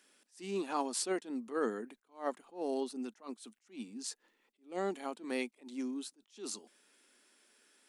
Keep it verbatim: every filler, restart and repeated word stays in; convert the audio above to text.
Seeing how a certain bird carved holes in the trunks of trees, he learned how to make and use the chisel.